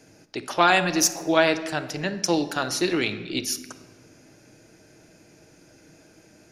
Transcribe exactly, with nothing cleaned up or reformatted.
The climate is quite continental considering its